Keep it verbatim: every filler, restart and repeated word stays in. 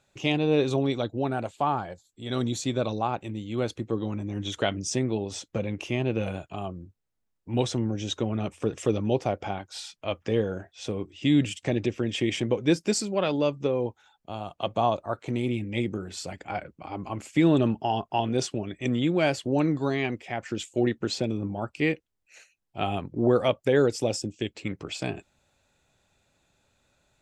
Canada is only like one out of five, you know, and you see that a lot in the U S. People are going in there and just grabbing singles, but in Canada, um, most of them are just going up for, for the multi-packs up there. So huge kind of differentiation. But this, this is what I love though, uh, about our Canadian neighbors. Like I, I'm, I'm feeling them on, on this one. In the U S, one gram captures forty percent of the market. Um, where up there, it's less than fifteen percent.